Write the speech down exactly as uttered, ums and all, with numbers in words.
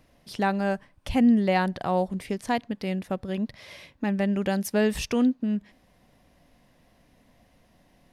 lange kennenlernt auch und viel Zeit mit denen verbringt. Ich meine, wenn du dann zwölf Stunden